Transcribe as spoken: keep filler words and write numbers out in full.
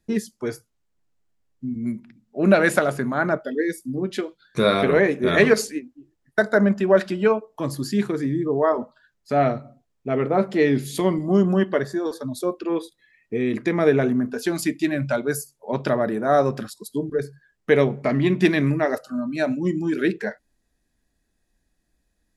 pues mm, una vez a la semana, tal vez, mucho, pero Claro, eh, claro. ellos eh, exactamente igual que yo con sus hijos y digo, wow, o sea, la verdad que son muy, muy parecidos a nosotros. Eh, el tema de la alimentación sí tienen tal vez otra variedad, otras costumbres, pero también tienen una gastronomía muy, muy rica.